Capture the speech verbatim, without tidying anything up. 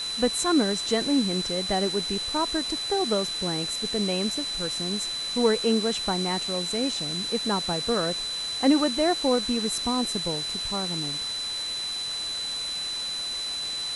But Somers gently hinted that it would be proper to fill those blanks with the names of persons who were English by naturalization, if not by birth, and who would therefore be responsible to Parliament.